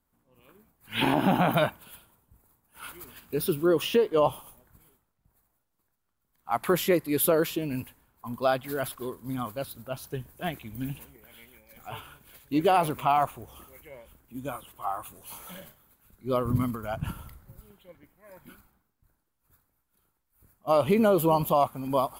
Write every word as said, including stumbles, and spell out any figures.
This is real shit, y'all. I appreciate the assertion, and I'm glad you're escorting me out. That's the best thing. Thank you, man. Uh, you guys are powerful. You guys are powerful. You gotta remember that. Uh, he knows what I'm talking about.